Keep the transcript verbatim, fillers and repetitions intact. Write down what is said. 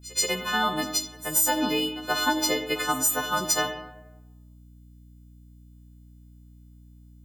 To empowerment, and suddenly the hunted becomes the hunter.